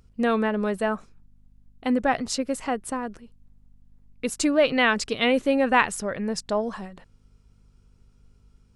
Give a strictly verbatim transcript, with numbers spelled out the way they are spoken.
No, mademoiselle. And the Breton shook his head sadly. It's too late now to get anything of that sort in this dull head.